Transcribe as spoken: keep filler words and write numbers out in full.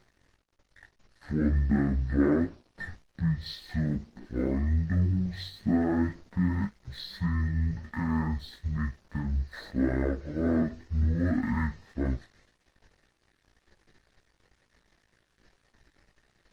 Von der Watt bis zur Brandungsseite sind es mit dem Fahrrad nur etwa